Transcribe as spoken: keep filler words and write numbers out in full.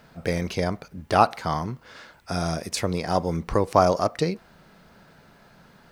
bandcamp dot com. Uh, it's from the album Profile Update.